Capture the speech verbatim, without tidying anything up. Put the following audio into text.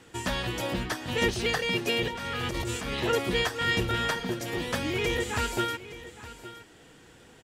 حسين